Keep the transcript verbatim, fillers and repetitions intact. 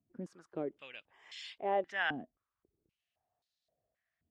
Christmas card photo. And uh,